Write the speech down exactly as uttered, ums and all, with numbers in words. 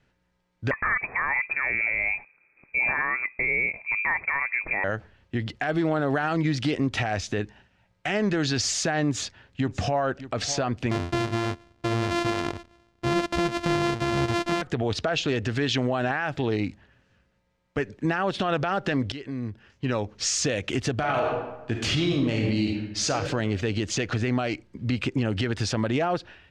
You're, everyone around you is getting tested, and there's a sense you're part of something. Especially a Division One athlete, but now it's not about them getting, you know, sick. It's about the team maybe suffering if they get sick because they might be, you know, give it to somebody else.